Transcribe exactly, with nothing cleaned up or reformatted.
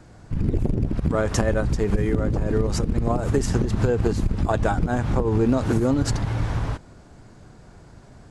rotator, T V rotator or something like this for this purpose. I don't know, probably not, to be honest.